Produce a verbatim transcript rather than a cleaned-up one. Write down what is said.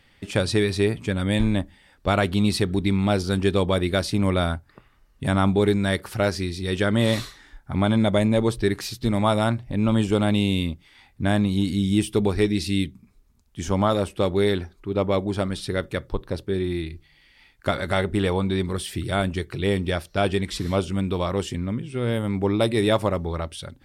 και ασέβεσαι και να μην παρακινείσαι που τη μάζαν και τα οπαδικά σύνολα για να μπορεί να εκφράσεις. Για μένα, αν είναι να πάει να υποστηρίξεις την ομάδα, δεν νομίζω να είναι, να είναι η υγιής τοποθέτηση της ομάδας του ΑΠΟΕΛ, τούτα που ακούσαμε σε κάποια podcast περί κάποιοι λεγόνται την προσφυγιά και κλαίν και αυτά και εξετοιμάζουμε το βαρόσιν. Νομίζω ε, πολλά και διάφορα που γράψαν.